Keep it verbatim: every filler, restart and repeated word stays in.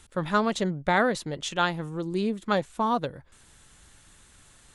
From how much embarrassment should I have relieved my father?